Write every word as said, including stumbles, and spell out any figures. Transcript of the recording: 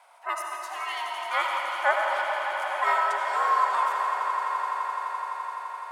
Presbyterian network.